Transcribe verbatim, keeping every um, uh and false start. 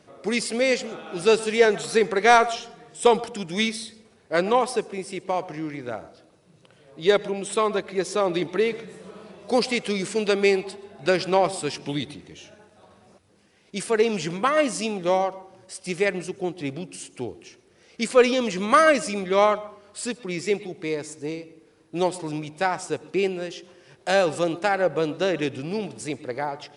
Por isso mesmo, os açorianos desempregados são, por tudo isso, a nossa principal prioridade. E a promoção da criação de emprego constitui o fundamento das nossas políticas. E faremos mais e melhor se tivermos o contributo de todos. E faríamos mais e melhor se, por exemplo, o P S D não se limitasse apenas a levantar a bandeira do número de desempregados